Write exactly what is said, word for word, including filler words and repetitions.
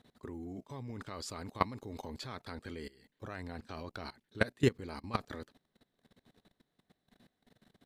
รู้ข้อมูลข่าวสารความมั่นคงของชาติทางทะเลรายงานข่าวอากาศและเทียบเวลามาตรฐาน